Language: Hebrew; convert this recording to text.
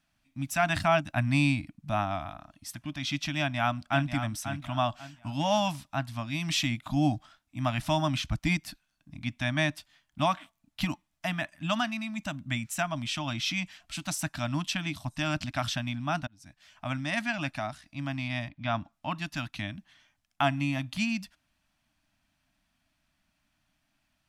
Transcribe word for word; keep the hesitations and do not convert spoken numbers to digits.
מצד אחד, אני, בהסתכלות האישית שלי, אני אנטי-ממסרי. כלומר, רוב הדברים שיקרו עם הרפורמה המשפטית, נגיד את האמת, לא רק, כאילו, הם לא מעניינים את הביצה במישור האישי, פשוט הסקרנות שלי חותרת לכך שאני אלמד על זה. אבל מעבר לכך, אם אני אהיה גם עוד יותר כן, אני אגיד,